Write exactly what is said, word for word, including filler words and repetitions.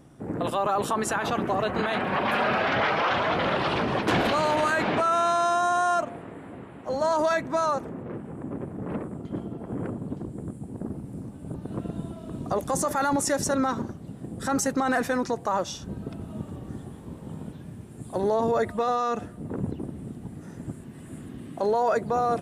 الغارة الخامسة عشر طارت معي. الله أكبر الله أكبر. القصف على مصيف سلمى خمسة ثمانية ألفين وثلاثة عشر. الله أكبر الله أكبر.